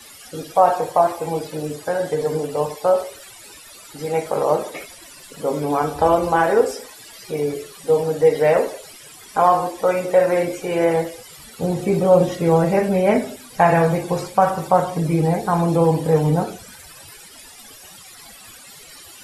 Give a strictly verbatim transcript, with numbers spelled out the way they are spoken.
Sunt foarte, foarte mulțumită de domnul doctor, ginecolog, domnul Anton Marius și domnul Dejeu. Am avut o intervenție, un fibrom și o hernie, care au decurs foarte, foarte bine, amândouă împreună.